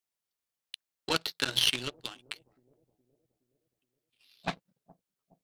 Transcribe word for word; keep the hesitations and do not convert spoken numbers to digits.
What does she look like?